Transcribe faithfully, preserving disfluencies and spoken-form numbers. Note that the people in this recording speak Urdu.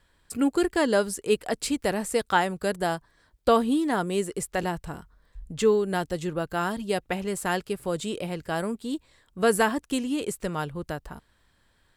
سنوکر کا لفظ ایک اچھی طرح سے قائم کردہ توہین آمیز اصطلاح تھا جو ناتجربہ کار یا پہلے سال کے فوجی اہلکاروں کی وضاحت کے لیے استعمال ہوتا تھا۔